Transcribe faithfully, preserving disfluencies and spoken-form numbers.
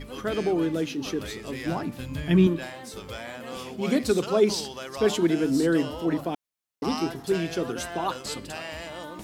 incredible relationships of life. I mean, you get to the place, especially when you've been married forty-five, you can complete each other's thoughts sometimes.